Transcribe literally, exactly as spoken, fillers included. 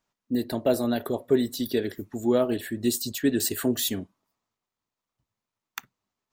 N'étant pas en accord politique avec le pouvoir, il fut destitué de ses fonctions.